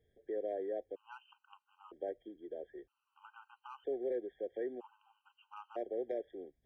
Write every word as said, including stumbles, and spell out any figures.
پیرا یا باقي جدا سي تو ګوره د صفای مو هر دا باسو